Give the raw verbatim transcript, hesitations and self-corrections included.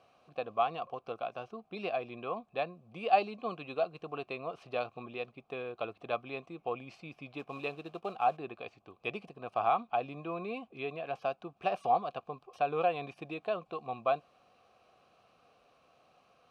Kita ada banyak portal kat atas tu. Pilih iLindung. Dan di iLindung tu juga kita boleh tengok sejarah pembelian kita. Kalau kita dah beli nanti, polisi sijil pembelian kita tu pun ada dekat situ. Jadi kita kena faham, iLindung ni ianya adalah satu platform ataupun saluran yang disediakan untuk membantu